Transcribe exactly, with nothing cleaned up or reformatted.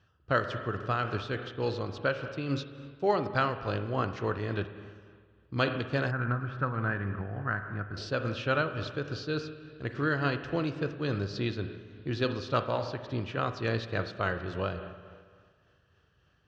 Pirates recorded five of their six goals on special teams, four on the power play, and one shorthanded. Mike McKenna had another stellar night in goal, racking up his seventh shutout, his fifth assist, and a career-high twenty-fifth win this season. He was able to stop all sixteen shots the Ice Caps fired his way.